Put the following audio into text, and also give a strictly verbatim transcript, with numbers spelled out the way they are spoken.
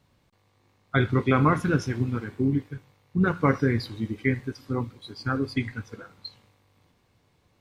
Al proclamarse la Segunda República, una parte de sus dirigentes fueron procesados y encarcelados.